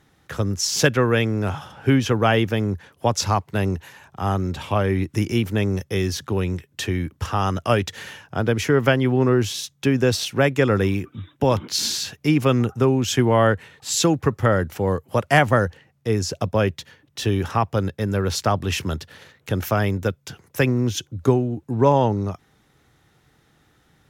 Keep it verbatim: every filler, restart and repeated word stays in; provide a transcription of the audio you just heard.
considering who's arriving, what's happening, and how the evening is going to pan out. And I'm sure venue owners do this regularly, but even those who are so prepared for whatever is about to happen in their establishment can find that things go wrong.